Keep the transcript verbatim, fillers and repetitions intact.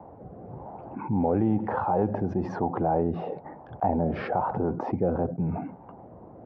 Molly krallte sich sogleich eine Schachtel Zigaretten.